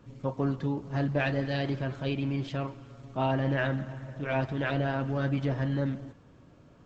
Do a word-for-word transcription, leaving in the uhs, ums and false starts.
فقلت هل بعد ذلك الخير من شر؟ قال نعم، دعاة على أبواب جهنم.